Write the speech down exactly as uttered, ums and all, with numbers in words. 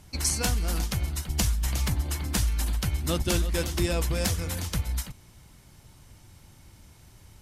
Иксана, но только ты об этом